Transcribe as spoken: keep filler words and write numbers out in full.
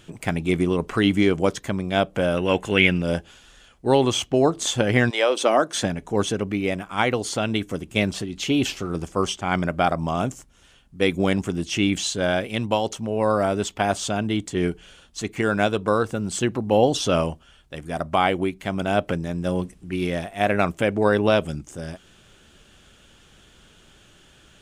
kind of give you a little preview of what's coming up uh, locally in the world of sports uh, here in the Ozarks. And, of course, it'll be an idle Sunday for the Kansas City Chiefs for the first time in about a month. Big win for the Chiefs uh, in Baltimore uh, this past Sunday to secure another berth in the Super Bowl. So they've got a bye week coming up, and then they'll be uh, added on February eleventh. Uh,